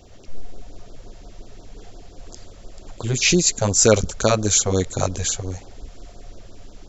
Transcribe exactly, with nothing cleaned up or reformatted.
включить концерт кадышевой кадышевой